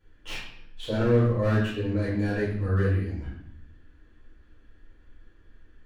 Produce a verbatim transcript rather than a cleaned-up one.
Center of arch in magnetic meridian.